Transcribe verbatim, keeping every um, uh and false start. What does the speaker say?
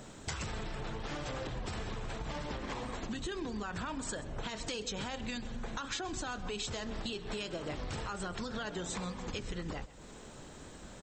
Bütün bunlar hamısı həftə içi hər gün axşam saat beşdən yeddiyə qədər Azadlıq Radiosunun efirində.